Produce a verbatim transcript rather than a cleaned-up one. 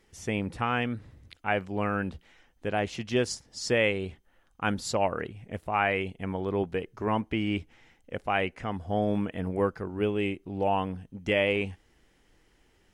Same time, I've learned that I should just say I'm sorry. If I am a little bit grumpy, if I come home and work a really long day,